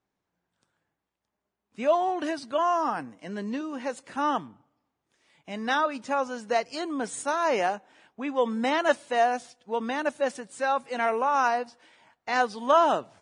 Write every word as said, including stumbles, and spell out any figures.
The old has gone and the new has come. And now he tells us that in Messiah, we will manifest, will manifest itself in our lives as love.